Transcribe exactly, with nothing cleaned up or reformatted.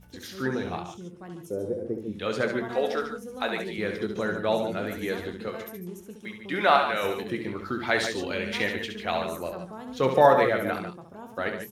It's extremely hot. So I think he does have good culture. I think he has good player development. I think he has good coaching. We do not know if he can recruit high school at a championship caliber level. So far, they have not, right?